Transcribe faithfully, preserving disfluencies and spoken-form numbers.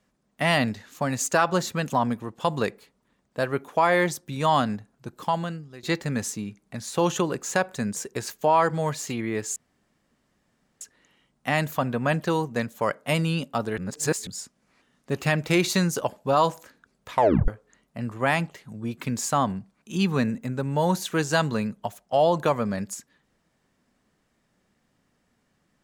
and for an establishment Islamic republic that requires beyond the common legitimacy and social acceptance is far more serious and fundamental than for any other systems. The temptations of wealth, power, and rank weaken some, even in the most resembling of all governments,